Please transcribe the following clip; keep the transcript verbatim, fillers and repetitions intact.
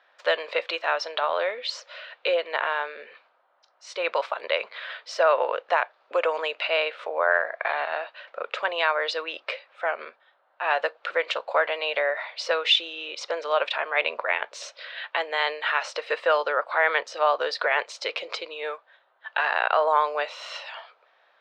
than fifty thousand dollars in um, stable funding. So that would only pay for uh, about twenty hours a week from uh, the provincial coordinator. So she spends a lot of time writing grants and then has to fulfill the requirements of all those grants to continue uh, along with